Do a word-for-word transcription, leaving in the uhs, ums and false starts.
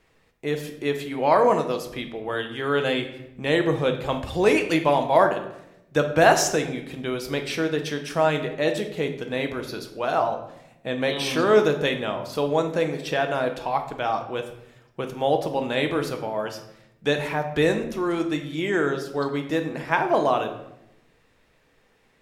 If if you are one of those people where you're in a neighborhood completely bombarded, the best thing you can do is make sure that you're trying to educate the neighbors as well and make mm. sure that they know. So one thing that Chad and I have talked about with, with multiple neighbors of ours that have been through the years where we didn't have a lot of